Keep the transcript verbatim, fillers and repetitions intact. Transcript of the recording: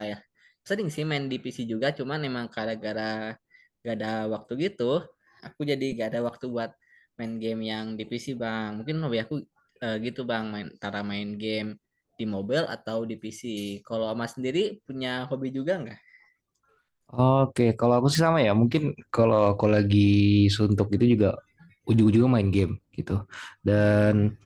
ya. Sering sih main di P C juga, cuman emang gara-gara gak ada waktu gitu, aku jadi gak ada waktu buat main game yang di P C bang. Mungkin hobi aku uh, gitu bang, main antara main game di mobile atau di P C. Kalau Mas sendiri punya hobi juga nggak? Oke, kalau aku sih sama ya. Mungkin kalau aku lagi suntuk itu juga ujung-ujungnya main game gitu. Dan